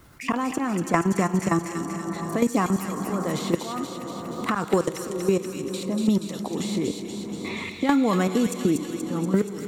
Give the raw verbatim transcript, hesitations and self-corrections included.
沙拉酱讲讲讲，分享走过的时光，踏过的岁月与生命的故事，让我们一起融入